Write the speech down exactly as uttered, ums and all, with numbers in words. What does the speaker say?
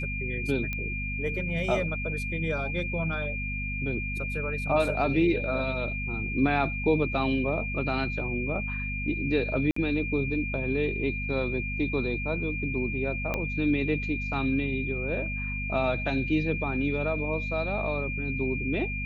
सकती है इसमें। बिल्कुल। लेकिन यही है, अब मतलब इसके लिए आगे कौन आए, बिल्कुल। सबसे बड़ी और समस्या तो यही अभी आ, है। हाँ, मैं आपको बताऊंगा बताना चाहूंगा कि ज- अभी मैंने कुछ दिन पहले एक व्यक्ति को देखा जो कि दूधिया था। उसने मेरे ठीक सामने ही जो है आ, टंकी से पानी भरा बहुत सारा और अपने दूध में